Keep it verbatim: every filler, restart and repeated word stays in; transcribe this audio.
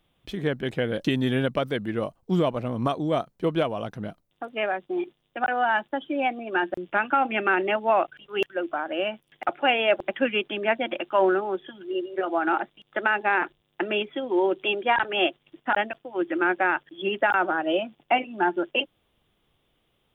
ဖြစ်ခဲ့ပြခဲ့တဲ့အခြေအနေတွေနဲ့ပတ်သက်ပြီးတော့ဥစွာပထမမဦးကပြောပြပါလားခင်ဗျဟုတ်ကဲ့ပါရှင်ကျွန်တော်ကဆက်ရှိရက်နေ့မှာဘန်ကောက်မြန်မာ network ဝေးလုပ်ပါတယ်အဖွဲ့ရဲ့အထွေထွေတင်ပြချက်တဲ့အကုန်လုံးကိုစုစည်းပြီးတော့ပေါ့နော်ကျွန်မကအမေစုကိုတင်ပြမဲ့စာတမ်းတစ်ခုကိုကျွန်မကရေးသားပါတယ်အဲ့ဒီမှာဆို